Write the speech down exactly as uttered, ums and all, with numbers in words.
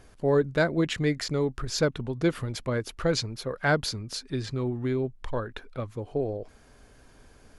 For that which makes no perceptible difference by its presence or absence is no real part of the whole.